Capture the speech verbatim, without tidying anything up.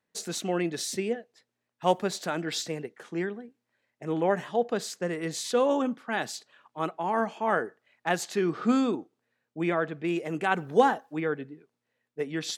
us this morning to see it. Help us to understand it clearly. And Lord, help us that it is so impressed on our heart as to who we are to be and God, what we are to do, that your